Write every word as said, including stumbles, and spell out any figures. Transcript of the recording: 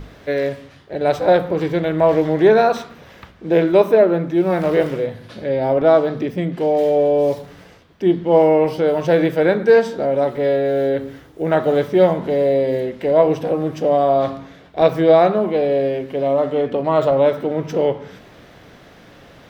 Eh, en la sala de exposiciones Mauro Muriedas, del doce al veintiuno de noviembre. Eh, habrá veinticinco tipos de bonsái diferentes. La verdad que una colección que, que va a gustar mucho a, al ciudadano, que, que la verdad que Tomás agradezco mucho